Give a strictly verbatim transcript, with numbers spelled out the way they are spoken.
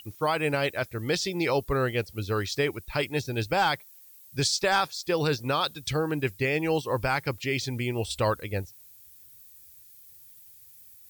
on Friday night after missing the opener against Missouri State with tightness in his back. The staff still has not determined if Daniels or backup Jason Bean will start against